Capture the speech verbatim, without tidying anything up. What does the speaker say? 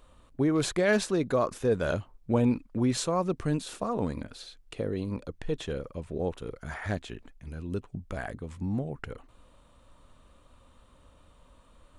We were scarcely got thither when we saw the prince following us, carrying a pitcher of water, a hatchet, and a little bag of mortar.